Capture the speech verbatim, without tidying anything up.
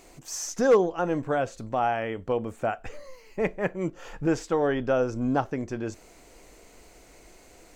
still unimpressed by Boba Fett. And this story does nothing to dis-